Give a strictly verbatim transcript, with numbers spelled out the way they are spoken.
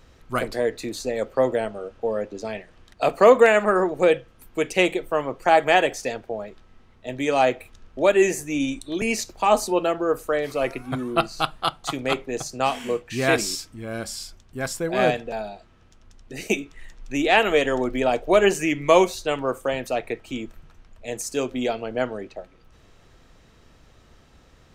right. compared to, say, a programmer or a designer. A programmer would, would take it from a pragmatic standpoint and be like, what is the least possible number of frames I could use to make this not look yes, shitty? Yes, yes. Yes, they would. And uh, the, the animator would be like, what is the most number of frames I could keep and still be on my memory target?